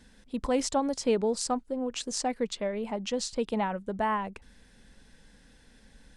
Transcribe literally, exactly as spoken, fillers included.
He placed on the table something which the secretary had just taken out of the bag.